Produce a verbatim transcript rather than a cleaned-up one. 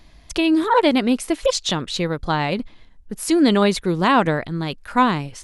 "It's getting hot and it makes the fish jump," she replied. But soon the noise grew louder and like cries.